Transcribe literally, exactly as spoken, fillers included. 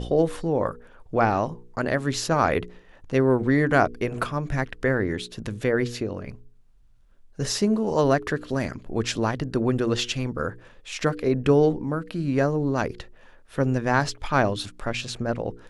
pole floor, while, on every side, they were reared up in compact barriers to the very ceiling. The single electric lamp which lighted the windowless chamber struck a dull, murky yellow light from the vast piles of precious metal